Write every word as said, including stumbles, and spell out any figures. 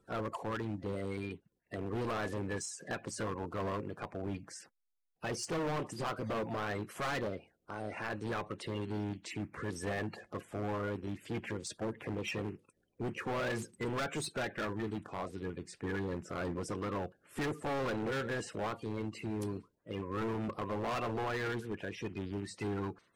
a recording day and realizing this episode will go out in a couple weeks. I still want to talk about my Friday. I had the opportunity to present before the Future of Sport Commission, which was, in retrospect, a really positive experience. I was a little fearful and nervous walking into a room of a lot of lawyers, which I should be used to,